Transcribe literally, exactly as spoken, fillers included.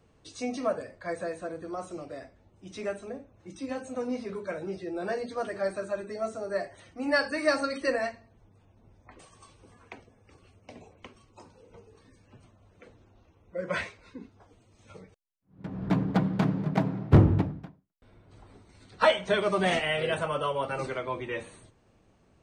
しちにちまで開催されてますので、いちがつね、いちがつのにじゅうごからにじゅうしちにちまで開催されていますので、みんなぜひ遊びに来てね。バイバイ。はい、ということで、えー、皆様どうも、田之倉幸喜です。